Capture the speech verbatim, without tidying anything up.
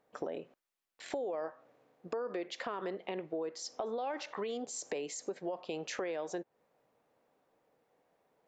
Four, Burbage Common and Woods, a large green space with walking trails and